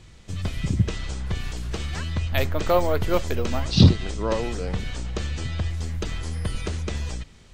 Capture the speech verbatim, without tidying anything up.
Ja, je kan komen wat je wil, maar shit is rolling.